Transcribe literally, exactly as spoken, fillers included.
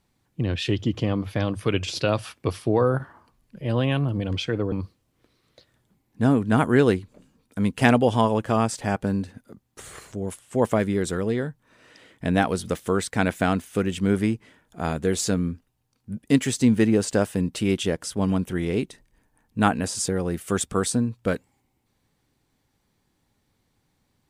you know, shaky cam found footage stuff before Alien? I mean, I'm sure there were... No, not really. I mean, Cannibal Holocaust happened four, four or five years earlier, and that was the first kind of found footage movie. Uh, there's some interesting video stuff in T H X eleven thirty-eight, not necessarily first person, but